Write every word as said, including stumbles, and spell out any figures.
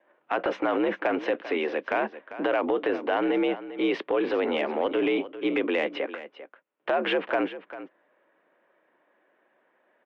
От основных концепций языка до работы с данными и использования модулей и библиотек. Также в конце